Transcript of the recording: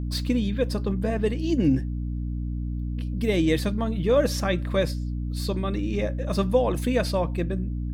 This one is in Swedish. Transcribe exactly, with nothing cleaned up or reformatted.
skrivet så att de väver in grejer så att man gör sidequests som man är, alltså valfria saker, men